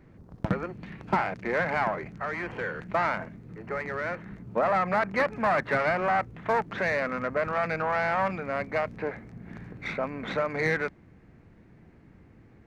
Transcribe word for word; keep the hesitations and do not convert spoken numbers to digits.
Hi, Pierre. Howie. How are you, sir? Fine. Enjoying your rest? Well, I'm not getting much. I've had a lot of folks in, and I've been running around, and I got uh, some some here to